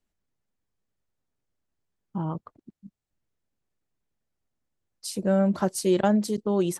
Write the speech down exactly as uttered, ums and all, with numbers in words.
아, 지금 같이 일한 지도 이,